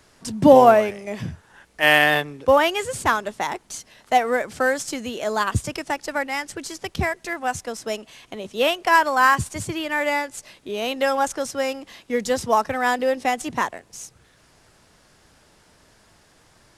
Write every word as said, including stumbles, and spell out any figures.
Boing. Boing. And boing is a sound effect that refers to the elastic effect of our dance, which is the character of West Coast Swing. And if you ain't got elasticity in our dance, you ain't doing West Coast Swing. You're just walking around doing fancy patterns.